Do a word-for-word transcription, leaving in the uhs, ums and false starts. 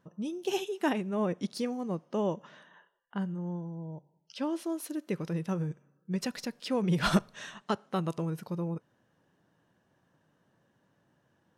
人間以外の生き物とあの共存するっていうことに多分めちゃくちゃ興味があったんだと思うんです、子供。